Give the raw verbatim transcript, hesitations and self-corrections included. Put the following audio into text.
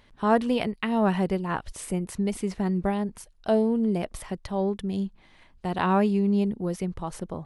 Hardly an hour had elapsed since Missus Van Brandt's own lips had told me that our union was impossible.